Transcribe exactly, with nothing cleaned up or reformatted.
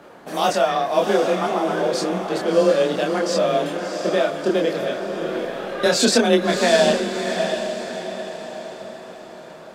Meget til at opleve det mange, mange år siden. Det spillede i Danmark, så det bliver, det bliver virkelig fedt. Jeg synes simpelthen ikke, man kan